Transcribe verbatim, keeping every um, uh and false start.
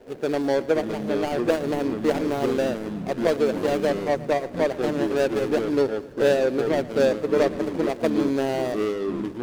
التنمر زي ما احنا بنعرف دائما في عندنا الاطفال ذوي احتياجات خاصه، اطفال احيانا بيحملوا مجموعه قدرات قد تكون اقل من